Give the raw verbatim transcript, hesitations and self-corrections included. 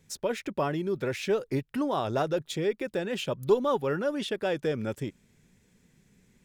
સ્પષ્ટ પાણીનું દૃશ્ય એટલું આહલાદક છે કે તેને શબ્દોમાં વર્ણવી શકાય તેમ નથી!